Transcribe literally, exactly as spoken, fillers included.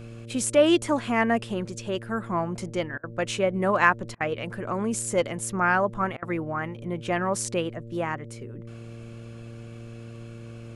She stayed till Hannah came to take her home to dinner, but she had no appetite and could only sit and smile upon everyone in a general state of beatitude.